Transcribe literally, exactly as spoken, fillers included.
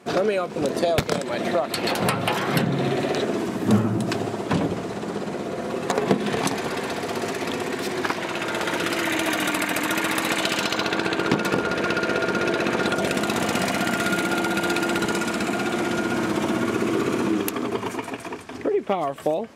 Let me open the tailgate of my truck. Pretty powerful.